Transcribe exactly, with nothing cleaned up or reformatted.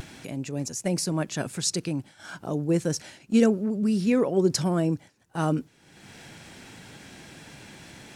And joins us. Thanks so much uh, for sticking uh, with us. You know, we hear all the time, um,